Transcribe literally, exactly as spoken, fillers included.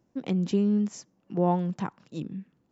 and James Wong Tuck Yim